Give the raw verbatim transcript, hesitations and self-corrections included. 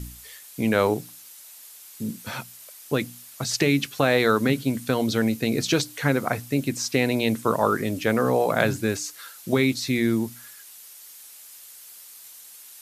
you know, like a stage play or making films or anything. It's just kind of, I think it's standing in for art in general as this way to